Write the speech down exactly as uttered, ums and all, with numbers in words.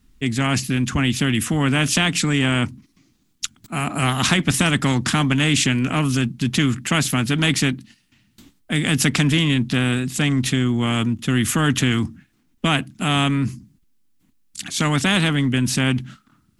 exhausted in twenty thirty-four. That's actually a, a, a hypothetical combination of the, the two trust funds. It makes it, it's a convenient uh, thing to um, to refer to. But um, so with that having been said,